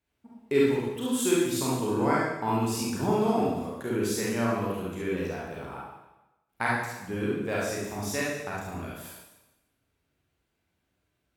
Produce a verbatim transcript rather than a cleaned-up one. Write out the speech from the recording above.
Et pour tous ceux qui sont au loin, en aussi grand nombre que le Seigneur notre Dieu les appellera. Acte deux, versets trente-sept à trente-neuf.